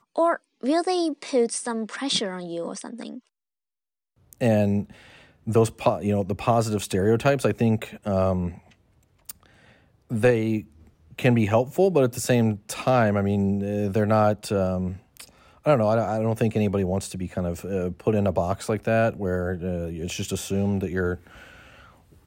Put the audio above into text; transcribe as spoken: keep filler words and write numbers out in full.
Or will they put some pressure on you or something? And those, po- you know, the positive stereotypes, I think um, they can be helpful, but at the same time, I mean, they're not, um, I don't know, I, I don't think anybody wants to be kind of uh, put in a box like that where uh, it's just assumed that you're